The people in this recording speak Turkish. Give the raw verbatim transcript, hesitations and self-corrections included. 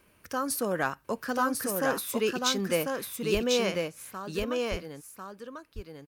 Sonra o kalan kısa süre içinde yemeye yemeye saldırmak yerinin